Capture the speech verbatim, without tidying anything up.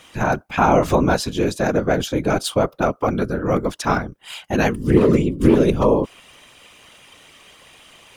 had powerful messages that eventually got swept up under the rug of time. And I really, really hope